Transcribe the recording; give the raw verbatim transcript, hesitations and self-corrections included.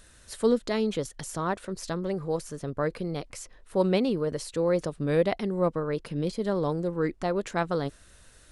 It's full of dangers aside from stumbling horses and broken necks, for many were the stories of murder and robbery committed along the route they were travelling.